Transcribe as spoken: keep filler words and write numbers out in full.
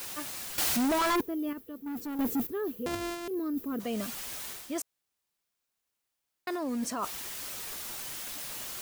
मलाई त ल्यापटपमा चलचित्र हेर्नै मन पर्दैन, यस्तो हुन्छ।